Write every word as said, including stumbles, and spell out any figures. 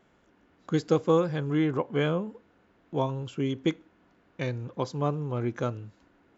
Christopher Henry Rothwell Wang Sui Pick and Osman Merican